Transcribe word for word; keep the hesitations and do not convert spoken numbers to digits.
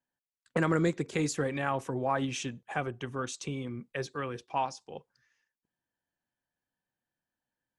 And I'm going to make the case right now for why you should have a diverse team as early as possible.